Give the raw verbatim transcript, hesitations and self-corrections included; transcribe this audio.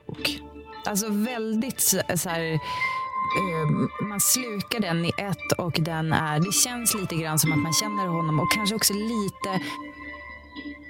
Alltså väldigt så här, man slukar den i ett och den är, det känns lite grann som att man känner honom och kanske också lite